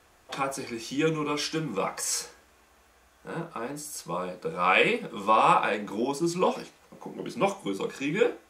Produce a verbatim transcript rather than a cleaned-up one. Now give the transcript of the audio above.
Tatsächlich hier nur das Stimmwachs. Ja, eins, zwei, drei war ein großes Loch. Ich mal gucken, ob ich es noch größer kriege.